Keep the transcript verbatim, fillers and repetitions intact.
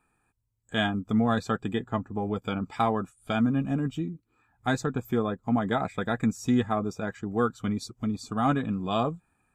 And the more I start to get comfortable with an empowered feminine energy, I start to feel like, oh my gosh, like I can see how this actually works when you when you surround it in love.